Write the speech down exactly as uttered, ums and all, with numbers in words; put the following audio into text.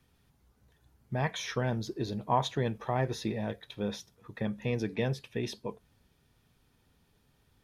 Max Schrems is an Austrian privacy activist who campaigns against Facebook.